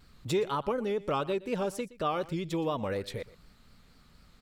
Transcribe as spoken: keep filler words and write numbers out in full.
જે આપણને પ્રાગૈતિહાસિક કાળથી જોવા મળે છે.